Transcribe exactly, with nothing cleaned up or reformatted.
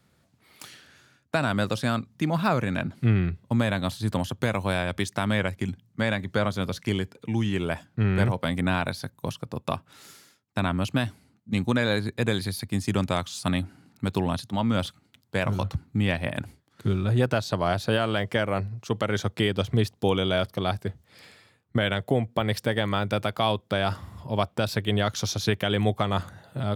Tänään meillä tosiaan Timo Häyrinen mm. on meidän kanssa sitomassa perhoja ja pistää meidänkin, meidänkin perhonsijoitaskillit lujille mm. perhopenkin ääressä, koska tota, tänään myös me, niin kuin edellisessäkin sidontajaksossa, niin me tullaan sitomaan myös perhot Kyllä. mieheen. Kyllä, ja tässä vaiheessa jälleen kerran superiso kiitos Mistpoolille, jotka lähti meidän kumppaniksi tekemään tätä kautta ja ovat tässäkin jaksossa sikäli mukana